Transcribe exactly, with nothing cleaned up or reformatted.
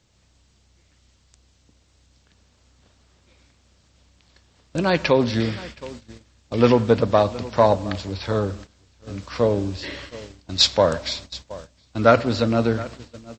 Then I told you a little bit about the problems with her and crows and sparks. And that was another